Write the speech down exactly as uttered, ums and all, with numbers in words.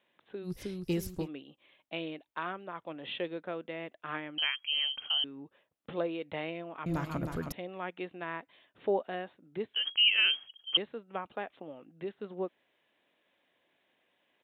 to is for me. And I'm not going to sugarcoat that. I am not going to play it down. I'm not going to pretend like it's not for us. This, this is my platform. This is what